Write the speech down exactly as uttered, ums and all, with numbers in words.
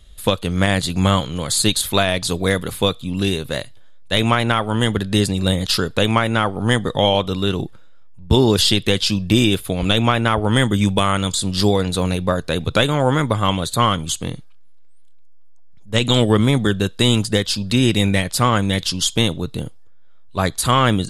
fucking Magic Mountain or Six Flags or wherever the fuck you live at. They might not remember the Disneyland trip. They might not remember all the little bullshit that you did for them. They might not remember you buying them some Jordans on their birthday, but they gonna remember how much time you spent. They gonna remember the things that you did in that time that you spent with them. Like, time is